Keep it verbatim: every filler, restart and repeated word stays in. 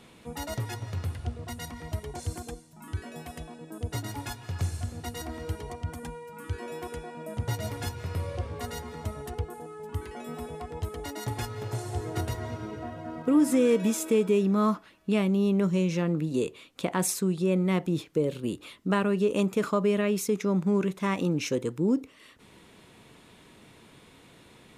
روز بیست دی ماه یعنی نه ژانویه که از سوی نبیه بری برای انتخاب رئیس جمهور تعیین شده بود،